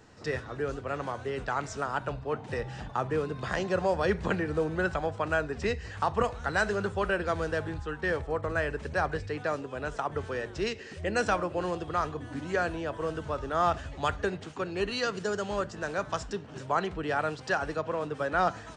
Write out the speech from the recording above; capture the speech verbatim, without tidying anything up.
அப்படியே வந்து பண்ணால் நம்ம அப்படியே டான்ஸ்லாம் ஆட்டம் போட்டு அப்படியே வந்து பயங்கரமாக வைப் பண்ணியிருந்தோம். உண்மையிலே செம்ம ஃபன்னாக இருந்துச்சு. அப்புறம் கல்யாணத்துக்கு வந்து ஃபோட்டோ எடுக்காமல் இருந்தேன் அப்படின்னு சொல்லிட்டு ஃபோட்டோலாம் எடுத்துகிட்டு அப்படியே ஸ்ட்ரைட்டாக வந்து பார்த்தீங்கன்னா சாப்பிட போயாச்சு. என்ன சாப்பிட போகணும் வந்து பார்த்தீங்கன்னா அங்கே பிரியாணி, அப்புறம் வந்து பார்த்தீங்கன்னா மட்டன், சிக்கன் நிறைய விதவிதமாக வச்சுருந்தாங்க. ஃபஸ்ட்டு பானிபூரி ஆரம்பிச்சுட்டு அதுக்கப்புறம் வந்து பார்த்தீங்கன்னா